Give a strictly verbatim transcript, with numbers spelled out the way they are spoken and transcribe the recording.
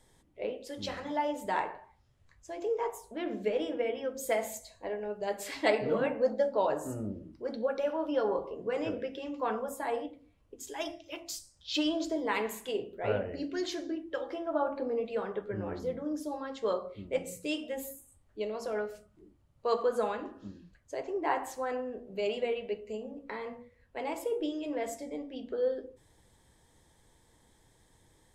right? So channelize that. So I think that's, we're very, very obsessed, I don't know if that's the right yeah. word, with the cause, mm. with whatever we are working. When it became Converside, it's like, let's change the landscape, right? right? People should be talking about community entrepreneurs. Mm. They're doing so much work. Mm. Let's take this, you know, sort of purpose on. Mm. So I think that's one very, very big thing. And when I say being invested in people,